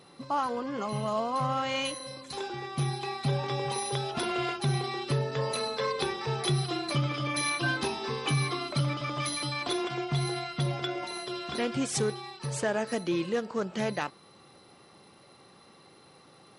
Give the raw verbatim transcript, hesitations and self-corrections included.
bông lòng lốiในที่สุดสารคดีเรื่องคนแท้ดับ